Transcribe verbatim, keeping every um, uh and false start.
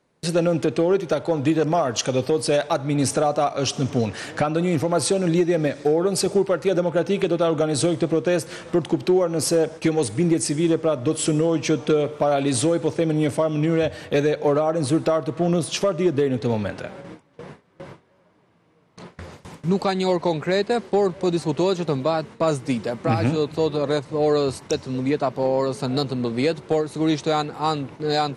njëzet e nëntë tetorit i takon ditë e març, ka do thotë se administrata është në punë. Ka ndonjë informacion në lidhje me orën se kur Partia Demokratike do të organizojë këtë protestë për të kuptuar nëse kjo mosbindje civile pra do të synojë që të paralizojë, po themi në një farë mënyre, edhe orarin zyrtar të punës, çfarë dihet deri në këtë moment? Nuk ka një orë konkrete, por po diskutohet që të mbahet pas dite. Pra mm-hmm. që do të thotë rreth orës tetëmbëdhjetë apo orës nëntëmbëdhjetë, por sigurisht janë janë